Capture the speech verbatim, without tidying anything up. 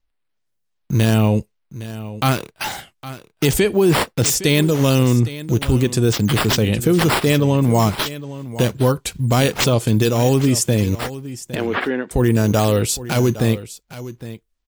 Now, now, I, I, if it was a standalone, standalone, which we'll get to this in just a second, if it was a standalone watch that worked by itself and did all of these things, and was three hundred forty-nine dollars, I would think, I would think